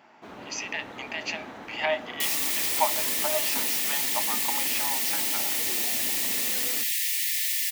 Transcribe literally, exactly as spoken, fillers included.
You see, the intention behind it is to support the financial strength of a commercial sector.